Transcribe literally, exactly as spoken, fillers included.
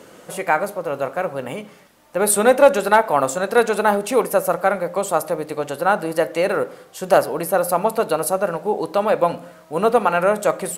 से कागज पत्र दरकार हुए नहीं। तेज सुनेत्रा योजना कौन? सुनेत्रा योजना होछि ओडिशा सरकार एक स्वास्थ्य भित्तिक योजना। दुई हजार तेरह सुधा ओडिशार समस्त जनसाधारण को उत्तम एवं उन्नत मानर चक्षु